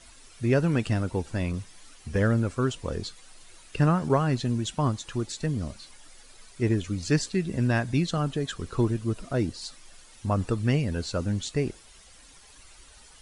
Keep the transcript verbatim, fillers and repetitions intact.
The other mechanical thing, there in the first place, cannot rise in response to its stimulus. It is resisted in that these objects were coated with ice, month of May in a southern state.